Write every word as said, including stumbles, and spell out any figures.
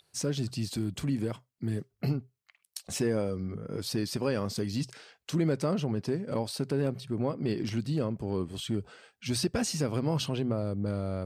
Ça, j'utilise tout l'hiver, mais c'est, euh, c'est, c'est vrai, hein, ça existe. Tous les matins, j'en mettais. Alors, cette année, un petit peu moins, mais je le dis, hein, pour, parce que je sais pas si ça a vraiment changé ma, ma,